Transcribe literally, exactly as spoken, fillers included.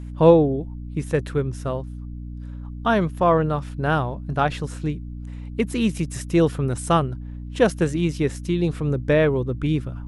"Oh," he said to himself, "I am far enough now, and I shall sleep. It's easy to steal from the sun, just as easy as stealing from the bear or the beaver."